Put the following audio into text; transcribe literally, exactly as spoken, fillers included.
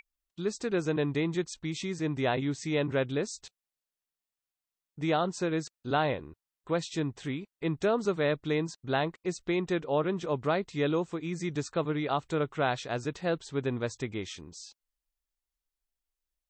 Listed as an endangered species in the I U C N Red List? The answer is lion. Question three. In terms of airplanes, blank is painted orange or bright yellow for easy discovery after a crash as it helps with investigations.